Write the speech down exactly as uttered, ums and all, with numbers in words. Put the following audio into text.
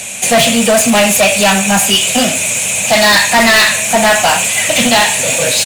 Especially those mindset yang masih hmm, kena kena kenapa kena